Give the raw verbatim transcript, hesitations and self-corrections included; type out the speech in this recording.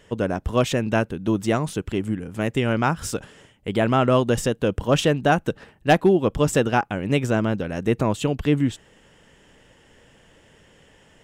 de la prochaine date d'audience prévue le vingt et un mars. Également, lors de cette prochaine date, la Cour procédera à un examen de la détention prévue